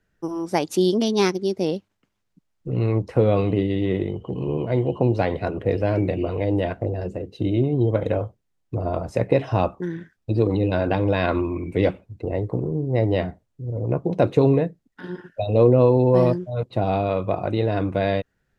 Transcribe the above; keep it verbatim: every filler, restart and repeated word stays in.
ừ, giải trí nghe nhạc như thế? Ừ, thường thì cũng anh cũng không dành hẳn thời gian để mà nghe nhạc hay là giải trí như vậy đâu, mà sẽ kết hợp. À, Ví dụ như là đang làm việc thì anh cũng nghe nhạc. Ừ, nó cũng tập trung đấy. à, Và lâu lâu vâng. ờ, chờ vợ đi làm về